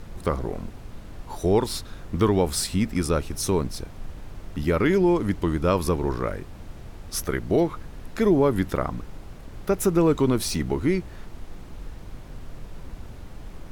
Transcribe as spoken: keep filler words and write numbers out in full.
та грому. Хорс дарував схід і захід сонця. Ярило відповідав за врожай. Стрибог керував вітрами. Та це далеко не всі боги